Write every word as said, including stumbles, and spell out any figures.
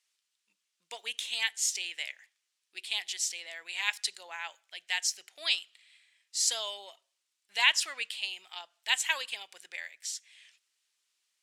But we can't stay there. We can't just stay there. We have to go out. Like, that's the point. So that's where we came up. That's how we came up with the barracks.